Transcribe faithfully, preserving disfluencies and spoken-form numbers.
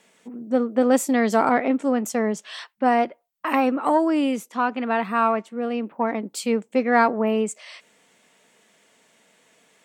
the, the listeners are, are influencers, but I'm always talking about how it's really important to figure out ways